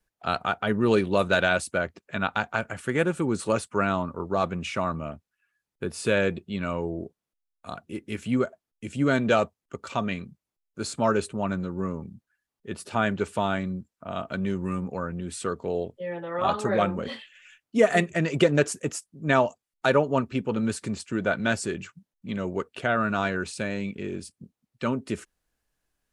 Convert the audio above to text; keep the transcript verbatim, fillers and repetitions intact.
uh, I, I really love that aspect. And I, I forget if it was Les Brown or Robin Sharma that said, you know, uh, if you if you end up becoming the smartest one in the room, it's time to find uh, a new room or a new circle You're in the wrong uh, to room. run with. Yeah, and and again, that's it's now. I don't want people to misconstrue that message. You know, what Kara and I are saying is, don't def-